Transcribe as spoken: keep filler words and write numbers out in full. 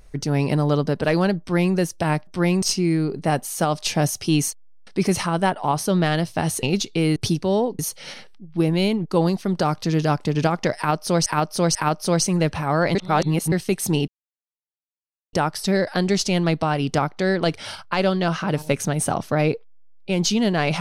we're doing in a little bit, but I want to bring this back, bring to that self-trust piece, because how that also manifests age is people, is women going from doctor to doctor to doctor, outsource, outsource, outsourcing their power and projecting is fix me. Doctor, understand my body. Doctor, like, I don't know how to fix myself, right? And Gina and I